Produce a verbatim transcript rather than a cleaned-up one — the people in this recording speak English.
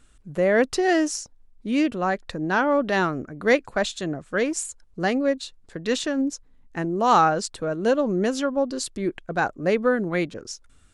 There it is. You'd like to narrow down a great question of race, language, traditions, and laws to a little miserable dispute about labor and wages.